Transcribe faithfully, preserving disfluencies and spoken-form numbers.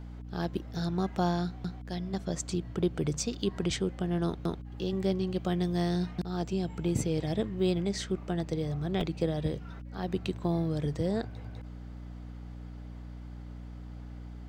ஆபி ஆமாப்பா, கண்ணை ஃபர்ஸ்ட் இப்படி பிடிச்சு இப்படி ஷூட் பண்ணணும். எங்க நீங்க பண்ணுங்க. ஆதியும் அப்படி செய்யறாரு. வேணும்னு ஷூட் பண்ண தெரியாத மாதிரி நடிக்கிறாரு. ஆபிக்கு கோவம் வருது.